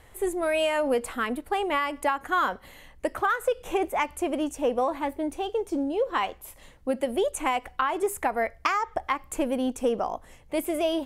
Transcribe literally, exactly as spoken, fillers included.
This is Maria with time to play mag dot com. The classic kids activity table has been taken to new heights with the V TEC iDiscover app activity table. This is a